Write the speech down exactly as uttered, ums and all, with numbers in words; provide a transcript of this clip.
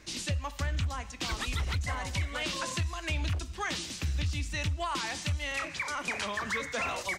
She said my friends like to call me exotic and lame. I said my name is the Prince. Then she said why? I said man, I don't know, I'm just a hell of